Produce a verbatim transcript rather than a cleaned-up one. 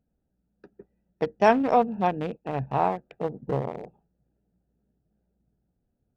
A tongue of honey, a heart of gall.